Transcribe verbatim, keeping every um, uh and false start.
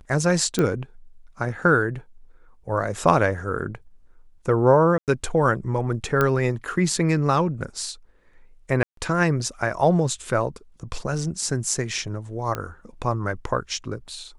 As I stood, I heard, or I thought I heard, the roar of the torrent momentarily increasing in loudness, and at times I almost felt the pleasant sensation of water upon my parched lips.